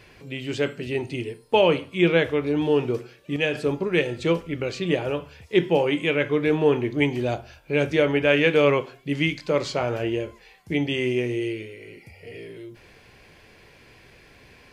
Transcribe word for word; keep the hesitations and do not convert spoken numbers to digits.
di Giuseppe Gentile, poi il record del mondo di Nelson Prudenzio, il brasiliano, e poi il record del mondo, quindi la relativa medaglia d'oro di Viktor Sanayev. Quindi eh, eh,